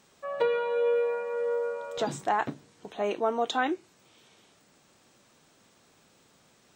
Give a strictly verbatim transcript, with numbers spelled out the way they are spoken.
Just that. We'll play it one more time.